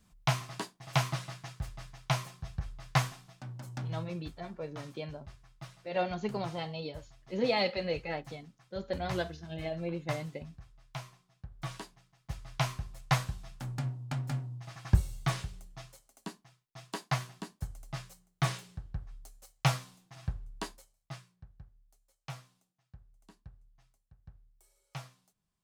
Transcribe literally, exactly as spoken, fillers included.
Si no me invitan, pues lo entiendo. Pero no sé cómo sean ellos. Eso ya depende de cada quien. Todos tenemos la personalidad muy diferente.